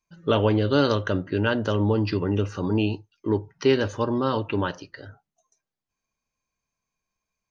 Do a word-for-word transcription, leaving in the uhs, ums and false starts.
La guanyadora del Campionat del món juvenil femení l'obté de forma automàtica.